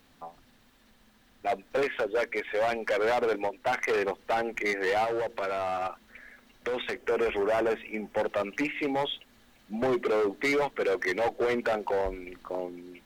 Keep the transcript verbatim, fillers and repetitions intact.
la empresa ya que se va a encargar del montaje de los tanques de agua para dos sectores rurales importantísimos, muy productivos, pero que no cuentan con, con